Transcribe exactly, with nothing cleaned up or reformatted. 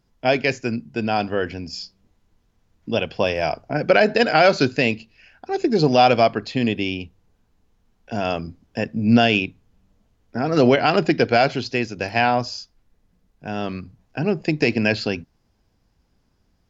I guess the the non-virgins let it play out. I, but I then I also think I don't think there's a lot of opportunity um, at night. I don't know where. I don't think the Bachelor stays at the house. Um, I don't think they can necessarily